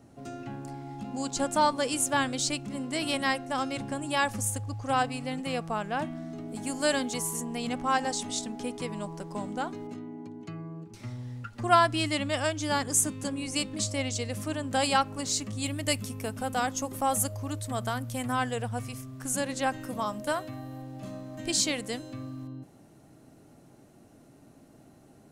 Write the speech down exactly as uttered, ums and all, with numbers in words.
Bu çatalla iz verme şeklinde genellikle Amerika'nın yer fıstıklı kurabiyelerinde yaparlar. Yıllar önce sizinle yine paylaşmıştım kekevi nokta com'da. Kurabiyelerimi önceden ısıttığım yüz yetmiş dereceli fırında yaklaşık yirmi dakika kadar çok fazla kurutmadan kenarları hafif kızaracak kıvamda pişirdim.